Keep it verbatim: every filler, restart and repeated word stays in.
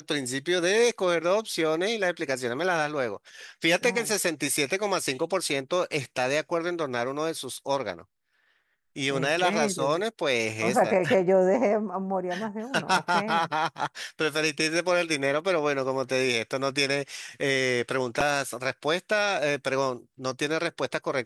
principio de escoger dos opciones y las explicaciones me las das luego. Fíjate que el Claro. sesenta y siete coma cinco por ciento está de acuerdo en donar uno de sus órganos. Y una ¿En de las serio? razones, pues, O es sea, esa. que, que yo dejé a morir a más de uno. Ok. Preferiste irte por el dinero, pero bueno, como te dije, esto no tiene eh, preguntas, respuestas, eh, perdón, no tiene respuestas correctas.